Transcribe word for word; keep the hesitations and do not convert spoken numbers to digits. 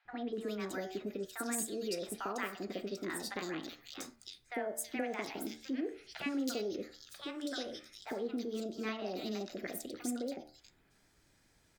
maybe doing that work, you can finish so much easier to fall back into the position of downright. Yeah. So, there was that thing. Mm-hmm. Can we believe? Can we believe that we can be united in this adversity? Can we believe it?